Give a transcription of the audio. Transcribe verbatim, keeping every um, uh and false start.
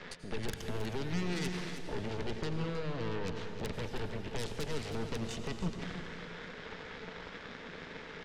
de notre évolué au niveau des communs, la France de la République espagnole, je ne veux pas les citer toutes.